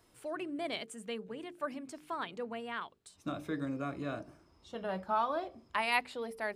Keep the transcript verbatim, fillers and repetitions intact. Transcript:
forty minutes as they waited for him to find a way out. He's not figuring it out yet. Should I call it? I actually started